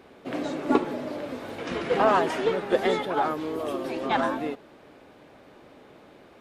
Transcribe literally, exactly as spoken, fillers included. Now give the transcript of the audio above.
Ah, si non per entrare.